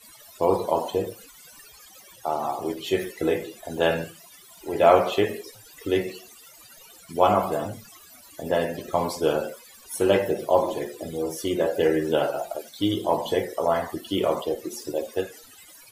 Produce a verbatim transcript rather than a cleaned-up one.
both objects uh, with shift click, and then without shift click one of them, and then it becomes the selected object, and you'll see that there is a, a key object, align to key object is selected,